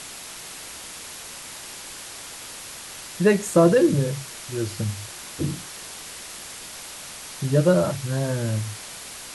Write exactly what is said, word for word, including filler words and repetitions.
Direkt sade mi diyorsun? Ya da he.